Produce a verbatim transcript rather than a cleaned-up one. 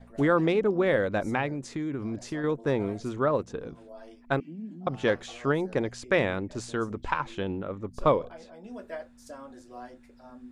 we are made aware that magnitude of material things is relative, and objects shrink and expand to serve the passion of the poet. I, I knew what that sound is like. Um